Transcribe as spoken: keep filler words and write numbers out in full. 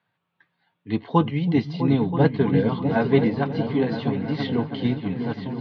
Les produits destinés aux bateleurs avaient les articulations disloquées d'une façon